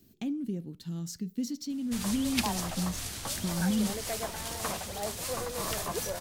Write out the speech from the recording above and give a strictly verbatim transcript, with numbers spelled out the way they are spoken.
enviable task of visiting and reviewing gardens, climbing